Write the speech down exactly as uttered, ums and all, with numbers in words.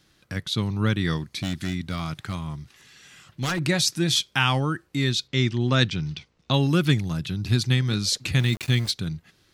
X Zone Radio T V dot com. My guest this hour is a legend, a living legend. His name is Kenny Kingston.